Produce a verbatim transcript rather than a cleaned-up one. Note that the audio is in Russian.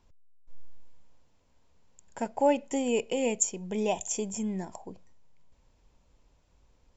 какой ты эти блядь иди нахуй